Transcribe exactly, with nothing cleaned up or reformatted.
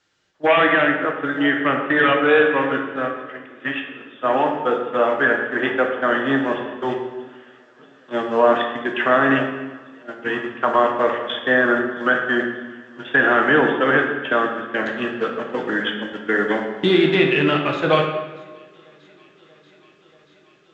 While you're going up to the new frontier up there, a lot of it's uh, different conditions and so on, but uh, we had a few hiccups going in. I still, you know, the last kick of training, and we didn't come up after a scan, and Matthew was sent home ill, so we had some challenges going in, but I thought we responded very well. Yeah, you did, and I said I